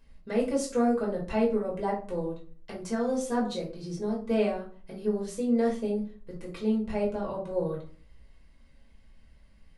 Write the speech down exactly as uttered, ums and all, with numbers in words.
Make a stroke on a paper or blackboard, and tell the subject it is not there, and he will see nothing but the clean paper or board.